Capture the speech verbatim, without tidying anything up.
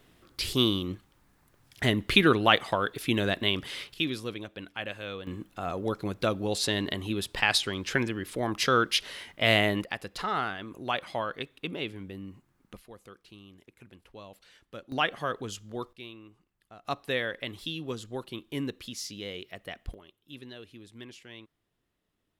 teen. And Peter Leithart, if you know that name, he was living up in Idaho and uh, working with Doug Wilson, and he was pastoring Trinity Reformed Church. And at the time, Leithart, it, it may have even been before thirteen, it could have been twelve, but Leithart was working uh, up there, and he was working in the P C A at that point, even though he was ministering